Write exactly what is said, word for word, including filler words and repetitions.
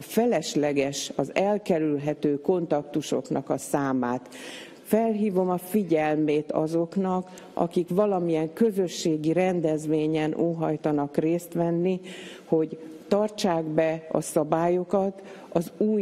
felesleges, az elkerülhető kontaktusoknak a számát. Felhívom a figyelmét azoknak, akik valamilyen közösségi rendezvényen óhajtanak részt venni, hogy tartsák be a szabályokat, az új